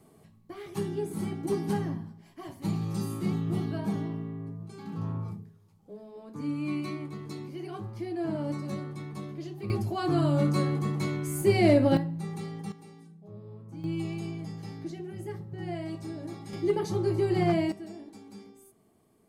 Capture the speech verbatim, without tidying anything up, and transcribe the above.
Paris et ses boulevards, avec tous ses boulevards. On dit que j'ai des grandes quenottes, que je ne fais que trois notes, c'est vrai. On dit que j'aime les arpètes, les marchands de violettes.